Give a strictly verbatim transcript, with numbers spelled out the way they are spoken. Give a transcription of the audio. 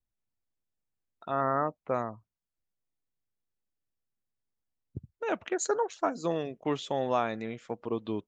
Ah, tá. É, porque você não faz um curso online, um infoproduto?